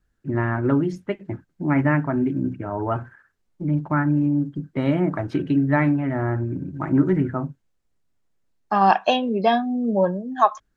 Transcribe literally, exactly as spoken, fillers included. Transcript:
là logistics này. Ngoài ra còn định kiểu ờ, liên quan kinh tế, quản trị kinh doanh hay là ngoại ngữ gì không? Ờ, em thì đang muốn học